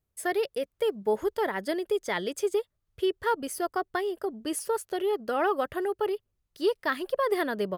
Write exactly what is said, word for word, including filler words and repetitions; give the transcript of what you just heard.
ଦେଶରେ ଏତେ ବହୁତ ରାଜନୀତି ଚାଲିଛି ଯେ ଫିଫା ବିଶ୍ୱକପ୍ ପାଇଁ ଏକ ବିଶ୍ୱସ୍ତରୀୟ ଦଳ ଗଠନ ଉପରେ କିଏ କାହିଁକି ବା ଧ୍ୟାନ ଦେବ?